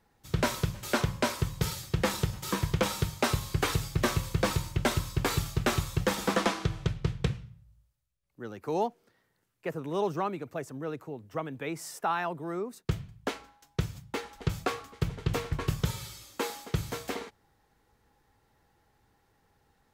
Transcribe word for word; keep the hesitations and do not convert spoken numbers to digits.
Really cool. Get to the little drum, you can play some really cool drum and bass style grooves.